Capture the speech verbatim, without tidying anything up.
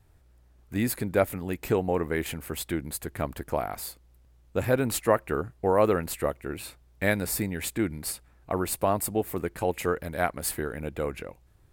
These can definitely kill motivation for students to come to class. The head instructor or other instructors and the senior students are responsible for the culture and atmosphere in a dojo.